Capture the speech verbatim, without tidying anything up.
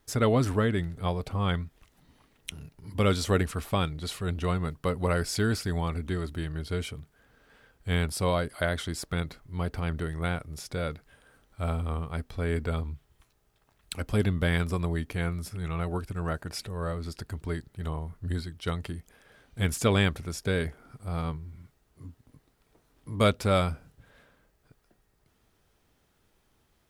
said I was writing all the time, but I was just writing for fun, just for enjoyment. But what I seriously wanted to do was be a musician. And so I, I actually spent my time doing that instead. Uh, I played um, I played in bands on the weekends, you know, and I worked in a record store. I was just a complete, you know, music junkie, and still am to this day. Um, but uh,